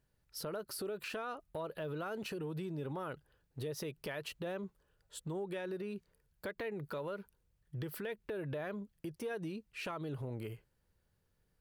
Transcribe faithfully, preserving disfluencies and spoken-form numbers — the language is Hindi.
सड़क सुरक्षा और एवलांच रोधी निर्माण जैसे catch dam, snow gallery, cut and cover, deflector dam इत्यादि शामिल होंगे।